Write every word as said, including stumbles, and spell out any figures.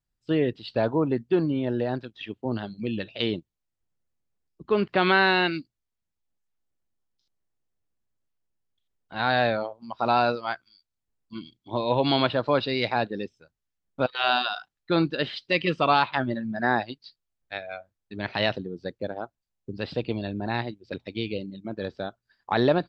تصير تشتاقون للدنيا اللي أنتم تشوفونها مملة الحين. وكنت كمان. أيوه، هم خلاص ما... هم ما شافوش أي حاجة لسه. فكنت أشتكي صراحة من المناهج. آه، من الحياة اللي بتذكرها. كنت أشتكي من المناهج، بس الحقيقة إن المدرسة علمتني